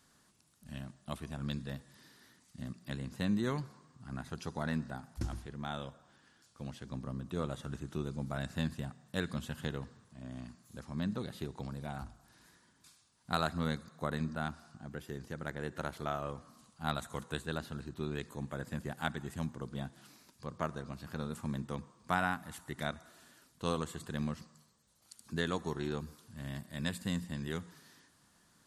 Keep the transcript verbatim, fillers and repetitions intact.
eh, oficialmente eh, el incendio. A las ocho cuarenta ha firmado, como se comprometió, la solicitud de comparecencia el consejero eh, de Fomento, que ha sido comunicada a las nueve cuarenta a Presidencia para que dé traslado a las Cortes de la solicitud de comparecencia a petición propia por parte del consejero de Fomento para explicar todos los extremos de lo ocurrido eh, en este incendio